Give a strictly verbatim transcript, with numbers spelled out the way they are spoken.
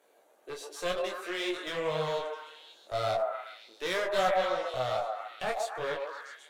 This seventy-three-year-old uh, daredevil uh, expert